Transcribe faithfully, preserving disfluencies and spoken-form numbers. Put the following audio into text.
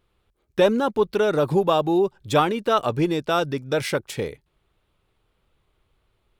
તેમના પુત્ર રઘુ બાબુ જાણીતા અભિનેતા દિગ્દર્શક છે.